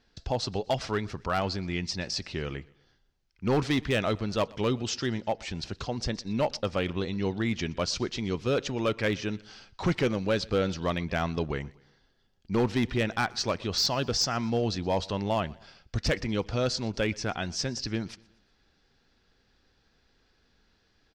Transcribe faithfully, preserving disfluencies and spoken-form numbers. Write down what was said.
possible offering for browsing the internet securely. NordVPN opens up global streaming options for content not available in your region by switching your virtual location quicker than Wes Burns running down the wing. NordVPN acts like your cyber Sam Morsey whilst online, protecting your personal data and sensitive information